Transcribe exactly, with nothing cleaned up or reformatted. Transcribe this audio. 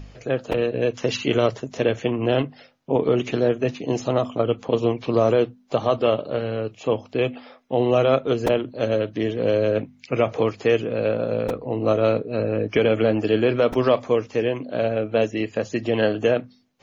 Təşkilatı tərəfindən o ölkələrdəki insan haqları pozuntuları daha da e, çoxdur. Onlara özəl e, bir e, raporter e, onlara e, görevlendirilir və bu raporterin e, vəzifəsi genəldə